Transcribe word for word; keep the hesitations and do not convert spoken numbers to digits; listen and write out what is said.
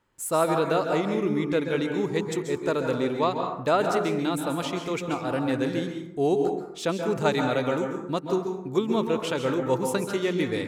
ಸಾವಿರದ ಐನೂರು ಮೀಟರ್ಗಳಿಗೂ ಹೆಚ್ಚು ಎತ್ತರದಲ್ಲಿರುವ ಡಾರ್ಜಿಲಿಂಗ್ನ ಸಮಶೀತೋಷ್ಣ ಅರಣ್ಯದಲ್ಲಿ ಓಕ್, ಶಂಕುಧಾರಿ ಮರಗಳು ಮತ್ತು ಗುಲ್ಮ ವೃಕ್ಷಗಳು ಬಹುಸಂಖ್ಯೆಯಲ್ಲಿವೆ.